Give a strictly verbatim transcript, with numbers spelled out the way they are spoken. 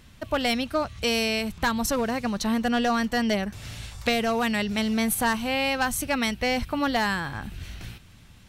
polémico, eh, estamos seguros de que mucha gente no lo va a entender, pero bueno, el, el mensaje básicamente es como la